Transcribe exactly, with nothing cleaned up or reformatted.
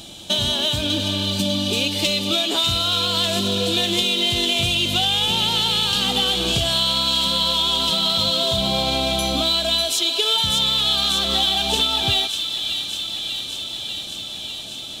Ik geef mijn hart, mijn hele leven aan jou. Maar als ik later knap ben...